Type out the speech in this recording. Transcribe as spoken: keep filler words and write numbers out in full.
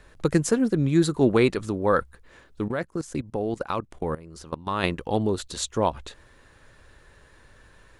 But consider the musical weight of the work, the recklessly bold outpourings of a mind almost distraught.